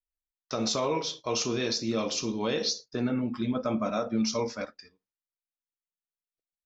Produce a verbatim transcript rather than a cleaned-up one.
Tan sols el sud-est i el sud-oest tenen un clima temperat i un sòl fèrtil.